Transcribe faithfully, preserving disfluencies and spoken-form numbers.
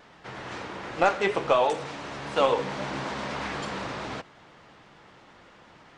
not difficult. So